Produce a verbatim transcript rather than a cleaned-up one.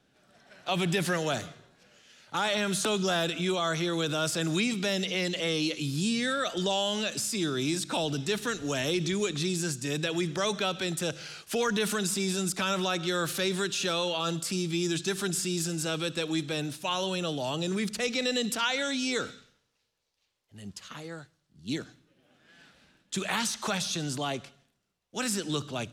of a different way. I am so glad you are here with us, and we've been in a year-long series called A Different Way, Do What Jesus Did, that we broke up into four different seasons, kind of like your favorite show on T V. There's different seasons of it that we've been following along, and we've taken an entire year, an entire year, to ask questions like, what does it look like